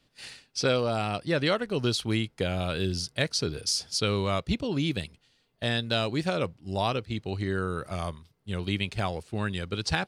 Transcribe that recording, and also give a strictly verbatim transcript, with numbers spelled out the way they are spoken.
So, uh, yeah, the article this week uh, is Exodus. So uh, people leaving. And uh, we've had a lot of people here, um, you know, leaving California, but it's happening